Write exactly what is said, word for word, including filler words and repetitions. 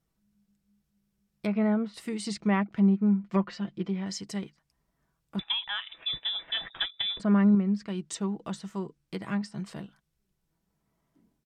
Jeg kan nærmest fysisk mærke panikken vokser i det her citat. Og så mange mennesker i et tog, og så få et angstanfald.